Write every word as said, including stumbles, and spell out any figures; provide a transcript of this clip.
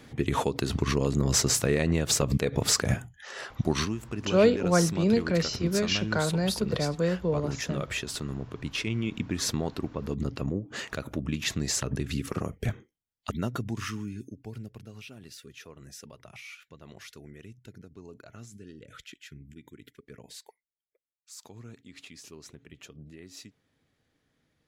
Переход из буржуазного состояния в совдеповское. Буржуев предложили Джой, у Альбины красивые, шикарные, кудрявые волосы, порученную общественному попечению и присмотру, подобно тому, как публичные сады в Европе. Однако буржуи упорно продолжали свой черный саботаж, потому что умереть тогда было гораздо легче, чем выкурить папироску. Скоро их числилось наперечет десять